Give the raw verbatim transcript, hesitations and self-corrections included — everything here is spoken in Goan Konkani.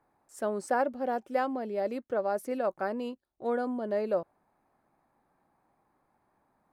संवसारभरांतल्या मलयाली प्रवासी लोकांनी ओणम मनयलो.